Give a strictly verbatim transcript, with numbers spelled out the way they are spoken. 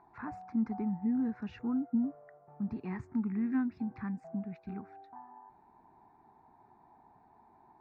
fast hinter dem Hügel verschwunden und die ersten Glühwürmchen tanzten durch die Luft.